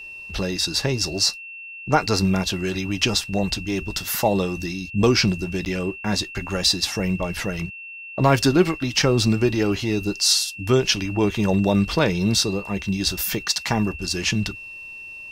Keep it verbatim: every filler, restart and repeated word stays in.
place as Hazel's. That doesn't matter really, we just want to be able to follow the motion of the video as it progresses frame by frame. And I've deliberately chosen a video here that's virtually working on one plane so that I can use a fixed camera position to